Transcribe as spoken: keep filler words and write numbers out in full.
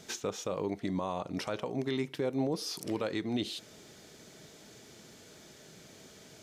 dass da irgendwie mal ein Schalter umgelegt werden muss oder eben nicht.